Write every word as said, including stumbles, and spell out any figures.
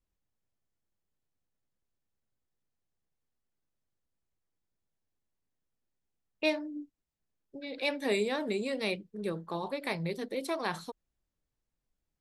em em thấy nhá, nếu như ngày kiểu có cái cảnh đấy thật ấy chắc là không